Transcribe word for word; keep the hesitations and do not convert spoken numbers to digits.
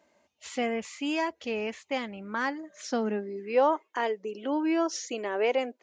Se decía que este animal sobrevivió al diluvio sin haber entrado